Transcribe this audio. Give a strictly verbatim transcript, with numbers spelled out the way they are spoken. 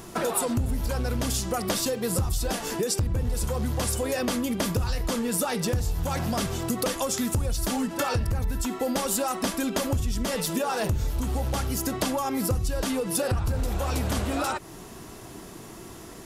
To co mówi trener musisz brać do siebie zawsze. Jeśli będziesz robił po swojemu, nigdy daleko nie zajdziesz. Fightman, tutaj oszlifujesz swój talent. Każdy ci pomoże, a ty tylko musisz mieć wiarę. Tu chłopaki z tytułami zaczęli od zera, trenowali długie lata.